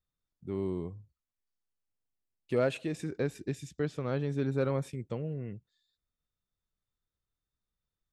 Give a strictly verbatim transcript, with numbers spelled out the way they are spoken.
Do que eu acho que esses, esses esses personagens eles eram assim tão